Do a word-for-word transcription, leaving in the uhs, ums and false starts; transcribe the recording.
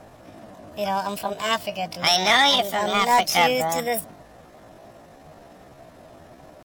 You know, I'm from Africa, dude. I know you're I'm, from I'm Africa, I'm not used bro. to this